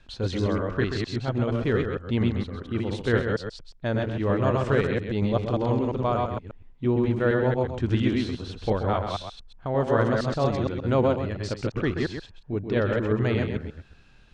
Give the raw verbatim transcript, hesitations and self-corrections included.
says you are a priest, you have no fear of demons or evil spirits, and that you are not afraid of being left alone with the body. You will be very welcome to the use of this poor house. However, I must tell you that nobody except a priest would dare to remain here.